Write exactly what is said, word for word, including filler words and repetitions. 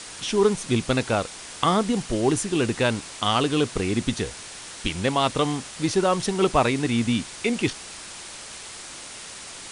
Insurance വിൽപ്പനക്കാർ ആദ്യം പോളിസികൾ എടുക്കാൻ ആളുകളെ പ്രേരിപ്പിച്ച് പിന്നെ മാത്രം വിശദാംശങ്ങൾ പറയുന്ന രീതി എനിക്കിഷ്ടം.